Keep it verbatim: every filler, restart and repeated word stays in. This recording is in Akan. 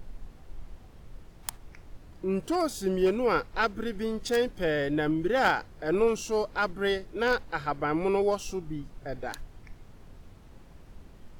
Ntoos mienu a abre bi nkyɛn pɛɛ na mmire a ɛno nso abre na ahabanmono wɔ so bi ɛda.